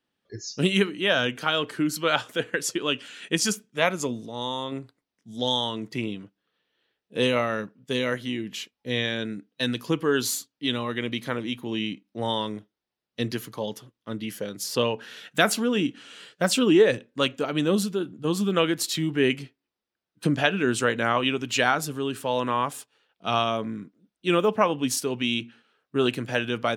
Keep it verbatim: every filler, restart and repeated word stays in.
It's yeah, Kyle Kuzma out there. So like, it's just that is a long, long team. They are they are huge, and and the Clippers, you know, are going to be kind of equally long and difficult on defense. So that's really that's really it. Like, I mean, those are the those are the Nuggets' two big competitors right now. You know, the Jazz have really fallen off. Um, you know, they'll probably still be really competitive by